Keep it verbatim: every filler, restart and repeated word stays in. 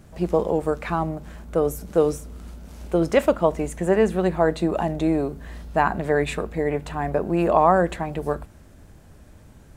people overcome those those those difficulties, because it is really hard to undo that in a very short period of time, but we are trying to work